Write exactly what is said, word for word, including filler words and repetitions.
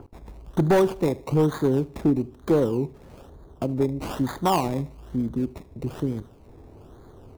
The boy stepped closer to the girl, and when she smiled, he did the same.